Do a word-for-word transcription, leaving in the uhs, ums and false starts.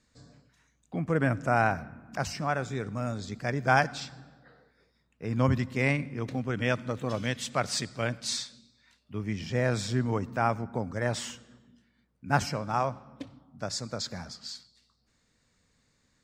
Cumprimentar as senhoras e irmãs de caridade, em nome de quem eu cumprimento naturalmente os participantes do vigésimo oitavo Congresso Nacional das Santas Casas.